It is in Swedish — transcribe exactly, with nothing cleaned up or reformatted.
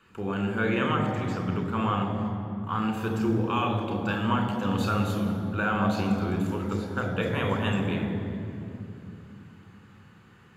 På en högre makt till exempel, då kan man anförtro allt åt den makten och sen så lär man sig inte att utforska sig själv. Det kan ju vara en bild.